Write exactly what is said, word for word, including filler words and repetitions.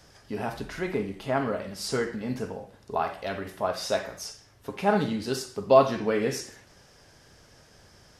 You have to trigger your camera in a certain interval, like every five seconds. For Canon users, the budget way is